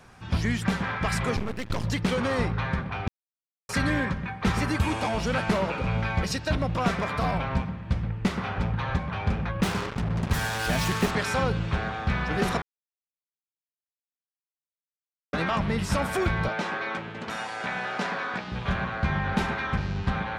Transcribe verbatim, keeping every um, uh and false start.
Juste parce que je me décortique le nez. C'est nul, c'est dégoûtant, je l'accorde, mais c'est tellement pas important. J'ai insulté personne, je les frappe. J'en ai marre, mais ils s'en foutent.